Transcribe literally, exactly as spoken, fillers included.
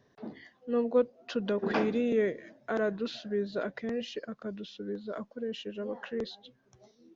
nubwo tudakwiriye aradusubiza. akenshi akadusubiza akoresheje abakristo